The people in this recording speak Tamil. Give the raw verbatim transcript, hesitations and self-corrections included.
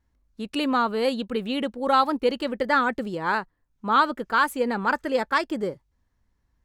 இட்லி மாவு இப்படி வீடு பூராவும் தெறிக்க விட்டுதான் ஆட்டுவியா? மாவுக்கு காசு என்ன மரத்துலயா காய்க்குது?